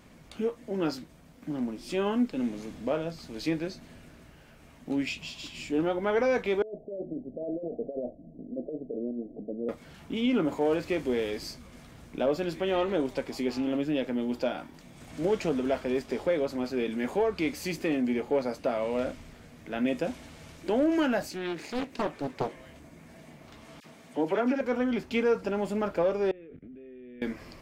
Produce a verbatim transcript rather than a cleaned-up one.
Unas, una munición, tenemos balas suficientes. Uy, me, me agrada que veo el principal, me cae súper bien mi compañero. Y lo mejor es que pues la voz en español me gusta que siga siendo la misma, ya que me gusta mucho el doblaje de este juego. Se me hace del mejor que existe en videojuegos hasta ahora, la neta. Tómala, sin jeta, puto. Como por ejemplo, acá arriba a la izquierda tenemos un marcador de, de